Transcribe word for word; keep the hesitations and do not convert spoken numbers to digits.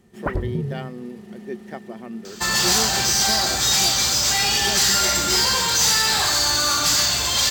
Probably done a good couple of hundred.